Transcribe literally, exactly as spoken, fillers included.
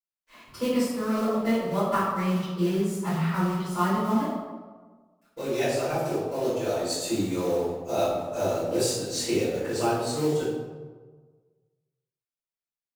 Take us through a little bit what that range is and how you decided on it. Well, yes, I have to apologise to your uh, uh, listeners here because I'm sort of